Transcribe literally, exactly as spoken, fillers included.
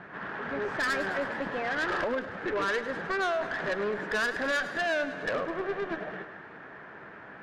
This size is beginner. Oh, the water just broke. That means it's got to come out soon. Yep.